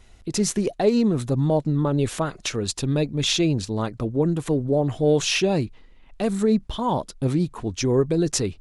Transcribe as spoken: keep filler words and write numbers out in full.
It is the aim of the modern manufacturers to make machines like the wonderful one-horse Shay, every part of equal durability.